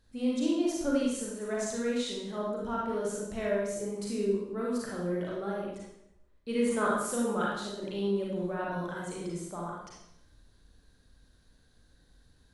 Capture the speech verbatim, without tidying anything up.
The ingenious police of the Restoration held the populace of Paris in too rose-colored a light. It is not so much of an amiable rabble as it is thought.